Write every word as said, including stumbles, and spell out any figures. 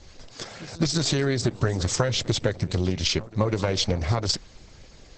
This is a series that brings a fresh perspective to leadership, motivation, and how to